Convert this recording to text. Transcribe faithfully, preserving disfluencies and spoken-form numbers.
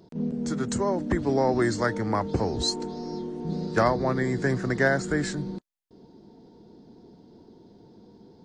To the twelve people always liking my post, y'all want anything from the gas station?